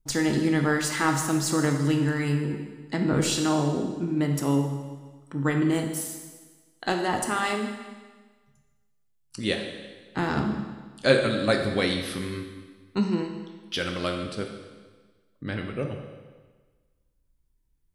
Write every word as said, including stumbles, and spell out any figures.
alternate universe have some sort of lingering emotional, mental remnants of that time. Yeah. Um, uh, uh, like the wave from mm-hmm. Jenna Malone to Mary McDonnell.